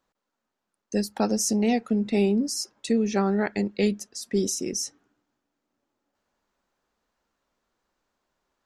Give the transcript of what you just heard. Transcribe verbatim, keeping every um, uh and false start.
This Polycynia contains two genera and eight species.